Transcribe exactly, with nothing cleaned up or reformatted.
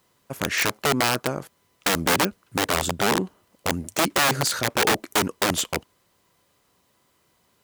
van Shakti-mata aanbidden met als doel om die eigenschappen ook in ons op te